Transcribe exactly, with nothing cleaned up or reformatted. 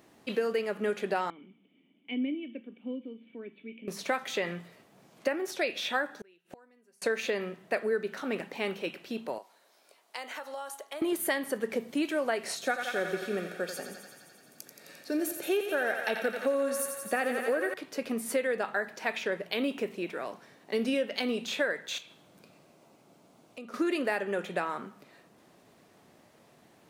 rebuilding of Notre Dame, and many of the proposals for its reconstruction demonstrate sharply Forman's assertion that we're becoming a pancake people, and have lost any sense of the cathedral-like structure of the human person. So in this paper, I propose that in order to consider the architecture of any cathedral, and indeed of any church, including that of Notre Dame,